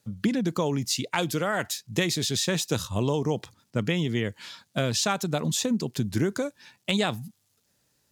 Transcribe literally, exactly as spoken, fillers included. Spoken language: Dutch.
binnen de coalitie, uiteraard D zesenzestig, hallo Rob, daar ben je weer, uh, zaten daar ontzettend op te drukken. En ja,